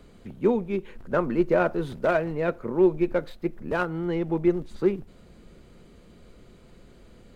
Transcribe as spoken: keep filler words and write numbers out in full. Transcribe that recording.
Вьюги к нам летят из дальней округи, как стеклянные бубенцы.